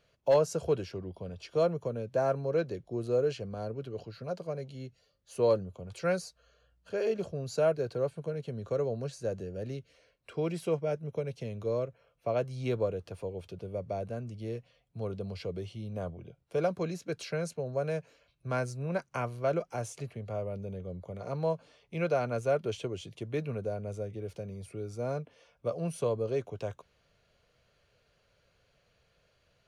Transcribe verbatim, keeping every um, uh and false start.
آس خودش رو رو کنه. چیکار میکنه؟ در مورد گزارش مربوط به خشونت خانگی سوال میکنه. ترنس خیلی خونسرد اعتراف میکنه که میکا رو با مشت زده، ولی طوری صحبت میکنه که انگار فقط یه بار اتفاق افتاده و بعداً دیگه مورد مشابهی نبوده. فعلا پلیس به ترنس به عنوان مظنون اول و اصلی تو این پرونده نگاه میکنه، اما اینو در نظر داشته باشید که بدون در نظر گرفتن این سوء ظن و اون سابقه کتک